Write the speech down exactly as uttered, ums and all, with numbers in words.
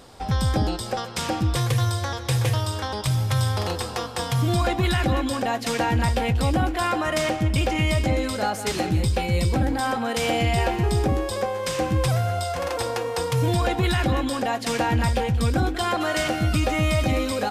मोय बिला गो मुंडा छोड़ा नाखे कोनो काम रे डीजे जे उड़ा से लगे के मोर नाम रे मोय बिला गो मुंडा छोड़ा नाखे कोनो काम रे डीजे जे उड़ा